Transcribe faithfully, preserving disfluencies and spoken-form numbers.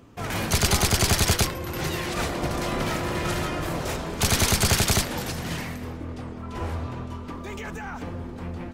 Dégâts!